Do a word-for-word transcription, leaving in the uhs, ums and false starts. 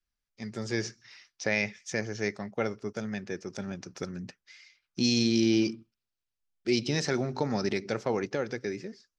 Entonces, sí, sí, sí, sí, concuerdo totalmente, totalmente, totalmente. ¿Y, y tienes algún como director favorito ahorita que dices?